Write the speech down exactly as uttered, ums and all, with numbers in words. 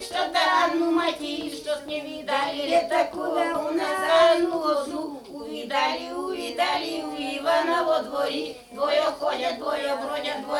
Что-то одну матерь, что-то не видали, лето куда у нас одну одну. Увидали, увидали у Ивана во дворі, двоє ходять, двоє бродять, двоє